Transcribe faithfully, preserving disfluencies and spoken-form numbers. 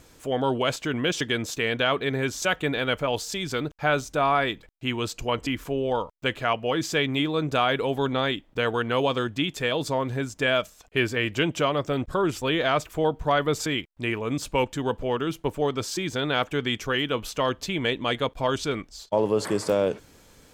Former Western Michigan standout in his second N F L season has died. He was twenty-four. The Cowboys say Nealon died overnight. There were no other details on his death. His agent, Jonathan Persley, asked for privacy. Nealon spoke to reporters before the season after the trade of star teammate Micah Parsons. All of us get sad.